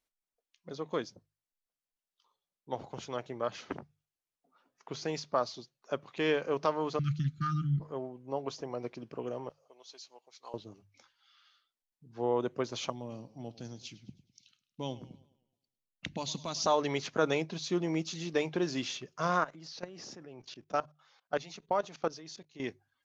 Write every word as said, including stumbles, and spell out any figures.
Mesma coisa. Bom, vou continuar aqui embaixo. Ficou sem espaço. É porque eu estava usando aquele quadro, eu não gostei mais daquele programa, eu não sei se vou continuar usando. Vou depois achar uma, uma alternativa. Bom, posso passar o limite para dentro se o limite de dentro existe. Ah, isso é excelente, tá? A gente pode fazer isso aqui.